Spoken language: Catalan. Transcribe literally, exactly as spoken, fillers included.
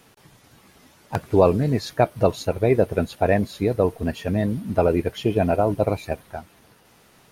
Actualment és cap del Servei de Transferència del Coneixement de la Direcció General de Recerca.